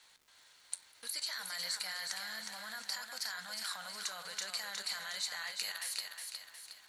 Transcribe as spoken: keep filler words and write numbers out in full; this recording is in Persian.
روزی که عملش کردن مامانم تک و تنها این خانه رو جابجا کرد و کمرش درد گرفت.